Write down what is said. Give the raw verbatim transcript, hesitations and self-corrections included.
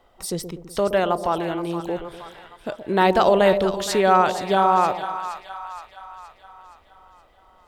todella paljon niin kuin näitä oletuksia ja